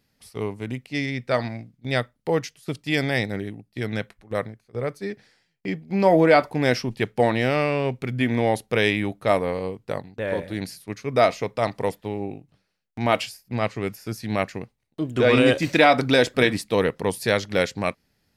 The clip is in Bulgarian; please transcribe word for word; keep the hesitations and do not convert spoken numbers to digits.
са велики и там ня... повечето са в Ти Ен Ей, нали, от тия непопулярните федерации. И много рядко нещо от Япония, предимно Оспрей и Окада, там, каквото им се случва. Да, защото там просто мач... мачовете са си мачове. Добре. Да, и не ти трябва да гледаш предистория, просто сега ще гледаш мач.